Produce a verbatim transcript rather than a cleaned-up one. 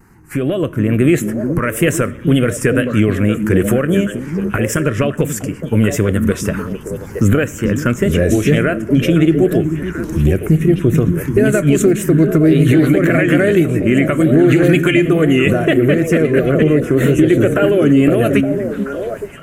Филолог, лингвист, профессор Университета Южной Калифорнии Александр Жалковский у меня сегодня в гостях. Здравствуйте, Александр Алексеевич. Очень рад. Ничего не перепутал? Нет, не перепутал. Иногда путают, что будто вы Южной Каролины. Или какой-нибудь Южной Каледонии. Да, и вы эти уроки уже... Или Каталонии. Ну вот и...